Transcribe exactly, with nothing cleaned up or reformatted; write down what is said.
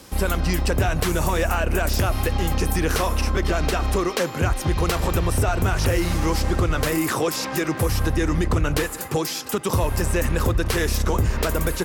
تنم گیر کردن دونه های عرش قبل این که زیر خاک بگندم تو رو عبرت میکنم خودمو سرمش هی رشد میکنم هی خوش یه رو پشت یه رو میکنن بهت پشت تو تو خاک ذهن خودت کشت کن بعدم به